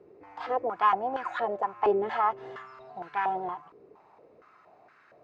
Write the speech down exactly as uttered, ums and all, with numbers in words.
ถ้าหมอดาไม่มีความจำเป็นนะคะหมอดายังรัก